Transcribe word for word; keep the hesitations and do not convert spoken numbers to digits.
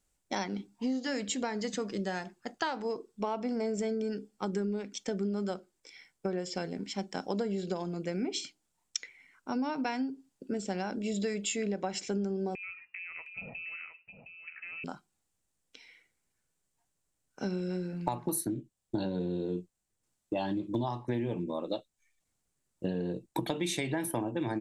Yani yüzde üçü bence çok ideal. Hatta bu Babil'in en zengin adamı kitabında da böyle söylemiş. Hatta o da yüzde onu demiş. Ama ben mesela yüzde üçüyle başlanılmalı. Ee, Haklısın. Ee, yani buna hak veriyorum bu arada. Ee, bu tabii şeyden sonra değil mi? Hani